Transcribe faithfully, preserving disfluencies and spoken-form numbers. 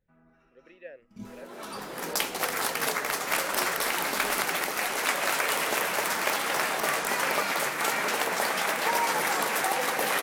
Dobrý den.